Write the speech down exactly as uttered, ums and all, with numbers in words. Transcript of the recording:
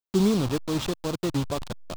तुमी म्हजे पयशे परते दिवपाक शकता